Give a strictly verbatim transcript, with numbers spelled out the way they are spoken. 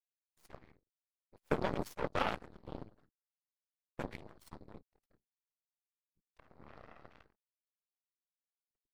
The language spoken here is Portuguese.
Semana saudável, também não são muito.